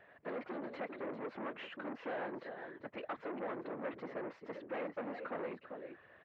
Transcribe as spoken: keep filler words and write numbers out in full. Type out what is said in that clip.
The little detective was much concerned at the utter want of reticence displayed by his colleague.